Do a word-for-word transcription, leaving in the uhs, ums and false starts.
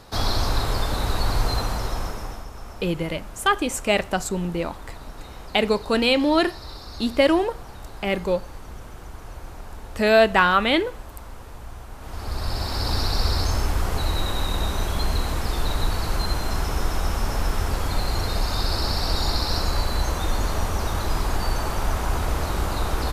Edere, satis certa sum de hoc. Ergo conemur iterum, ergo te damen,